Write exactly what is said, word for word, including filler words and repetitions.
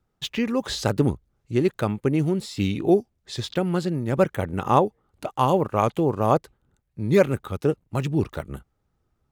industry لوٚگ صدمہ ییٚلہ کمپنی ہنٛد سی ای او سسٹم منٛزٕ نیبر کڑنہٕ آو تہٕ آو راتو رات نیرنہٕ خٲطرٕ مجبور کرنہٕ